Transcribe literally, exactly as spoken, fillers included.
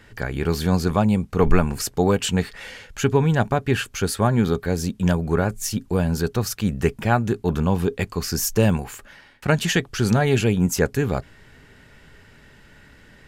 i rozwiązywaniem problemów społecznych, przypomina papież w przesłaniu z okazji inauguracji O N Z-owskiej dekady odnowy ekosystemów. Franciszek przyznaje, że inicjatywa